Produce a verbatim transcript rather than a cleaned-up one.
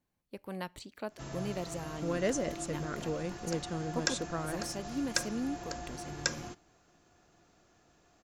jako například univerzální. What is it? said Mountjoy in a tone of much surprise. Pokud zasadíme semínko do země,